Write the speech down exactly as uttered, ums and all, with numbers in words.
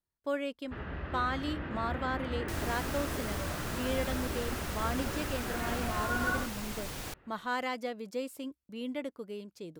പ്പോഴേക്കും പാലി മാർവാറിലെ ത്രാറ്റോസിന് കീഴടങ്ങുകയും വാണിജ്യകേന്ദ്രമായി മാറുന്നതിന് മുൻപ് മഹാരാജ വിജയ് സിംഗ് വീണ്ടെടുക്കുകയും ചെയ്തു.